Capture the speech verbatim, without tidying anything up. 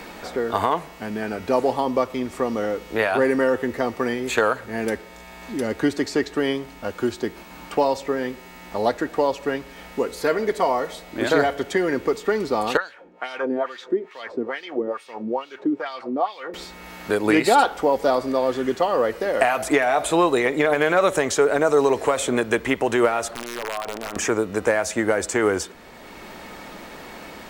Uh-huh. And then a double humbucking from a yeah. great American company. Sure. And a you know, acoustic six string, acoustic twelve string, electric twelve string. What, seven guitars, which yeah. you have to tune and put strings on. Sure. At an average street price of anywhere from one to two thousand dollars. At least. You got twelve thousand dollars a guitar right there. Abs yeah, absolutely. And, you know, and another thing, so another little question that, that people do ask me a lot, and I'm sure that, that they ask you guys too, is